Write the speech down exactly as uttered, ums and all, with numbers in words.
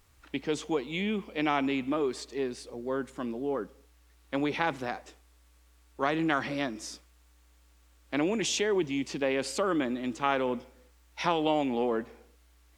Because what you and I need most is a word from the Lord. And we have that right in our hands. And I want to share with you today a sermon entitled, How Long, Lord?